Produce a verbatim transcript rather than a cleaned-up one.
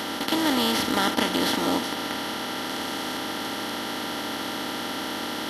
Second one is map reduce mode.